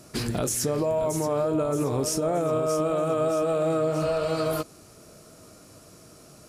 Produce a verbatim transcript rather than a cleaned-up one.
السلام على الحسين